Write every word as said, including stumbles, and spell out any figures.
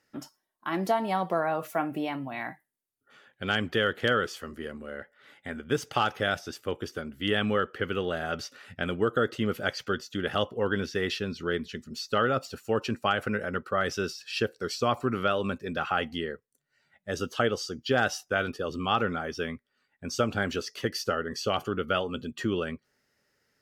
I'm Danielle Burrow from VMware. And I'm Derek Harris from VMware. And this podcast is focused on VMware Pivotal Labs and the work our team of experts do to help organizations ranging from startups to Fortune five hundred enterprises shift their software development into high gear. As the title suggests, that entails modernizing and sometimes just kickstarting software development and tooling